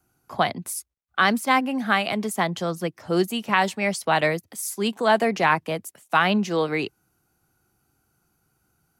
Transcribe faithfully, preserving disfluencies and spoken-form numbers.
Quince. I'm snagging high-end essentials like cozy cashmere sweaters, sleek leather jackets, fine jewelry.